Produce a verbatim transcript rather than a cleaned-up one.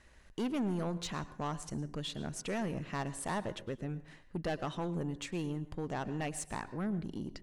Even the old chap lost in the bush in Australia had a savage with him who dug a hole in a tree and pulled out a nice fat worm to eat.